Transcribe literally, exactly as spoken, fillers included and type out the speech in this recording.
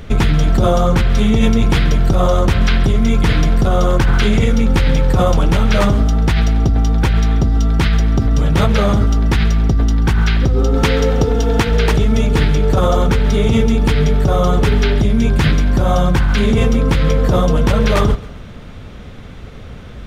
Gimme come, gimme, gimme come, gimme, gimme come, gimme, gimme come when I'm gone, when I'm gone. Gimme, gimme come, gimme, gimme come, gimme, gimme come, gimme, gimme come when I'm gone.